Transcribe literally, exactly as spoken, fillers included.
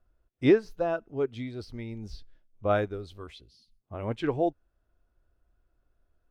Is that what Jesus means by those verses? I want you to hold